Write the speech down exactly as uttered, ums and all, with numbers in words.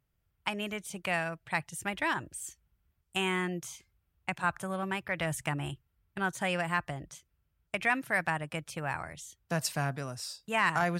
I needed to go practice my drums. And I popped a little microdose gummy. And I'll tell you what happened. I drummed for about a good two hours. That's fabulous. Yeah. I was